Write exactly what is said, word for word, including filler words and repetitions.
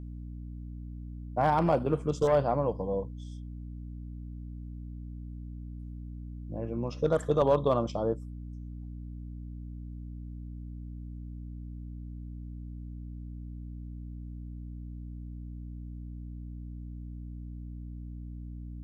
لا يا عم اديله فلوس وهو يتعامل وخلاص. يعني المشكلة في كده برضه انا مش عارف.